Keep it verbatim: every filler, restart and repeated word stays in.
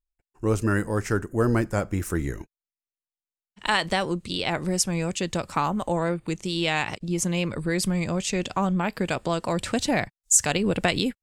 Rosemary Orchard, where might that be for you? Uh, that would be at rosemary orchard dot com or with the uh, username Rosemary Orchard on micro dot blog or Twitter. Scotty, what about you?